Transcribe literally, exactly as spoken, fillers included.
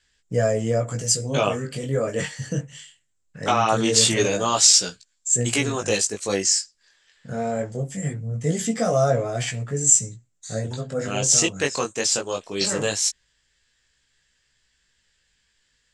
E aí acontece alguma Ah, coisa que ele olha. Aí ele não ah, poderia mentira. falar. Nossa. E o que que Certeza. acontece depois? Ah, boa pergunta. Ele fica lá, eu acho, uma coisa assim. Aí ele não pode Ah, voltar sempre mais. acontece alguma coisa, né?